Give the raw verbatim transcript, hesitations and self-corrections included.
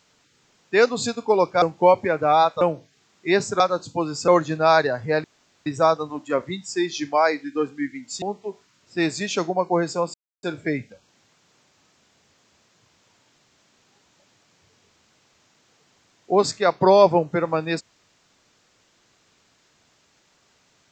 Tendo sido colocada uma cópia da ata extra da disposição ordinária realizada no dia vinte e seis de maio de dois mil e vinte e cinco, se existe alguma correção a ser feita. Os que aprovam permaneçam